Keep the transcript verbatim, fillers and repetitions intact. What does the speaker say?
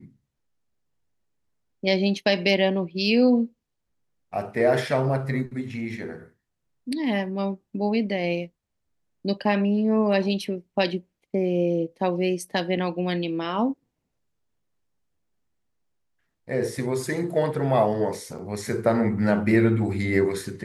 E a gente vai beirando o rio. até achar uma tribo indígena. É uma boa ideia. No caminho, a gente pode ter, talvez, estar vendo algum animal. É, se você encontra uma onça, você está na beira do rio, você